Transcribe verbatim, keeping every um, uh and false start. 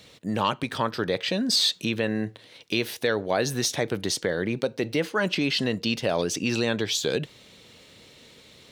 not be contradictions, even if there was this type of disparity, but the differentiation in detail is easily understood.